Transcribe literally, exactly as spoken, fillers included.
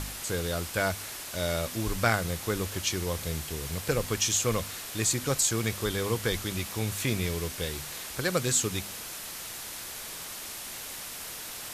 realtà eh, urbane, quello che ci ruota intorno. Però poi ci sono le situazioni, quelle europee, quindi i confini europei. Parliamo adesso di